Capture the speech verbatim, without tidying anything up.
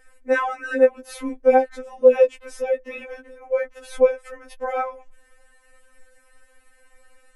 Now and then it would swoop back to the ledge beside David and wipe the sweat from his brow.